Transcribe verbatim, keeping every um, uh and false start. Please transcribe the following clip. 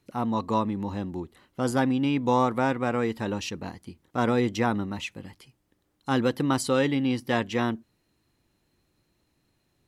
اما گامی مهم بود و زمینه‌ای بارور برای تلاش بعدی، برای جمع مشورتی. البته مسائلی نیز در جمع